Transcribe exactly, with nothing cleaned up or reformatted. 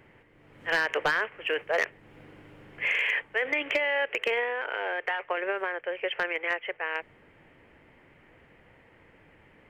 رعد و برق وجود داره. ضمن اینکه دیگه در قالب مناطق کشور، یعنی هرچه برق